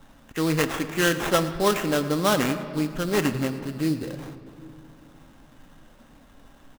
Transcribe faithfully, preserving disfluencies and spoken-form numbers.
After we had secured some portion of the money, we permitted him to do this.